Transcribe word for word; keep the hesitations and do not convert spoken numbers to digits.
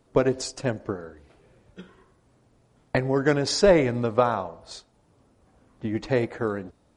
but it's temporary. And we're going to say in the vows, do you take her in